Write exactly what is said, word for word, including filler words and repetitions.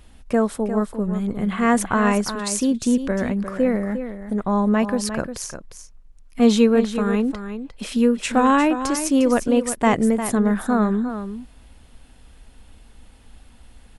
skillful workwoman and has eyes which see deeper and clearer than all microscopes. As you would find, if you tried to see what makes that midsummer hum,